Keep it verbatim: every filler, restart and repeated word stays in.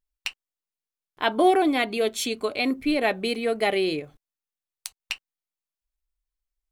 Aboro nyadi ochiko en piero abiriyo gariyo.